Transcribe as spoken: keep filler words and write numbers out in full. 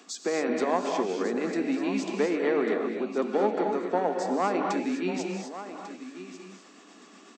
spans offshore and into the East Bay Area, with the bulk of the faults lying to the east.